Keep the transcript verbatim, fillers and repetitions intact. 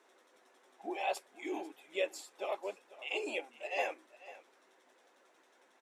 Who asked you to get stuck with any of them?